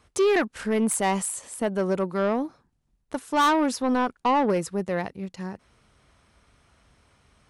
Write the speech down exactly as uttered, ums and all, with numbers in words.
"Dear princess," said the little girl, "the flowers will not always wither at your touch."